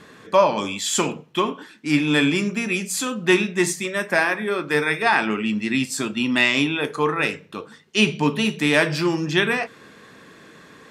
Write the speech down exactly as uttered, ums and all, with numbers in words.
Poi sotto l'indirizzo del destinatario del regalo, l'indirizzo di email corretto, e potete aggiungere